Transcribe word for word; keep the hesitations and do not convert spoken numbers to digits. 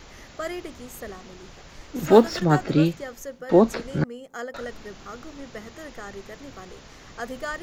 Parade की सलाह मिली है। Вот स्वतंत्रता दिवस смотри, के अवसर पर вот जिले में अलग अलग विभागों में बेहतर कार्य करने वाले अधिकारी